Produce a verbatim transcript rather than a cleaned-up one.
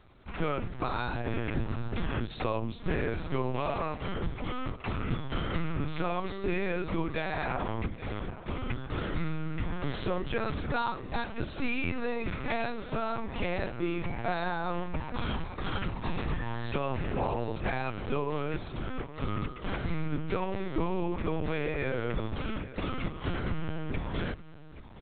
Goodbye. Some stairs go up, some stairs go down. Some just stop at the ceiling, and some can't be found. Some walls have doors that don't go nowhere.